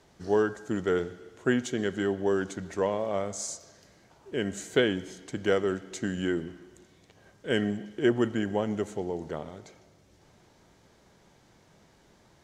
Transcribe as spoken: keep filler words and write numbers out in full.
Work through the preaching of your word to draw us in faith together to you. And it would be wonderful, oh God,